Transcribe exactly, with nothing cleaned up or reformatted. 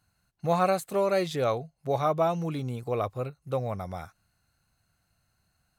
महाराष्ट्र रायजोआव बहाबा मुलिनि गलाफोर दङ नामा?